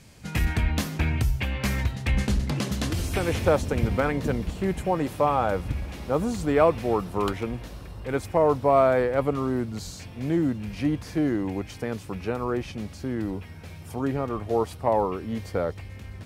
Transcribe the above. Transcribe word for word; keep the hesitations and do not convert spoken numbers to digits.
Finished testing the Bennington Q twenty-five. Now this is the outboard version, and it's powered by Evinrude's new G two, which stands for Generation two three hundred horsepower E-Tech.